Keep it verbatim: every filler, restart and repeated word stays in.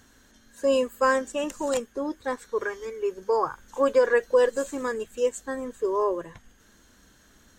Su infancia y juventud transcurren en Lisboa, cuyos recuerdos se manifiestan en su obra.